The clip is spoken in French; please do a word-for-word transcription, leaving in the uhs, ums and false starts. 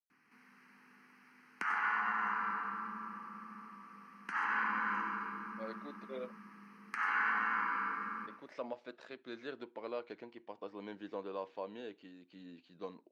Bah, écoute, euh, écoute, ça m'a fait très plaisir de parler à quelqu'un qui partage la même vision de la famille et qui, qui, qui donne